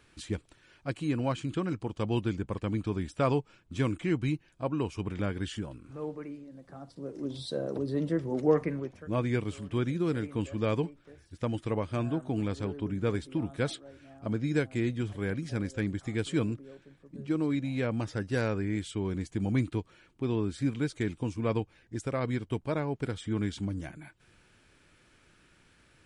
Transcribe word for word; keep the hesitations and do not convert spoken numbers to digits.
Aquí en Washington, el portavoz del Departamento de Estado, John Kirby, habló sobre la agresión. Nadie resultó herido en el consulado. Estamos trabajando con las autoridades turcas a medida que ellos realizan esta investigación. Yo no iría más allá de eso en este momento. Puedo decirles que el consulado estará abierto para operaciones mañana.